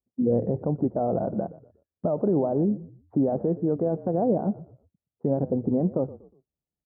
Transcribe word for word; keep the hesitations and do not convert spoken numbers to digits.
Y es, es complicado, la verdad. Bueno, pero igual, si ya se decidió quedarse acá, ya, sin arrepentimientos.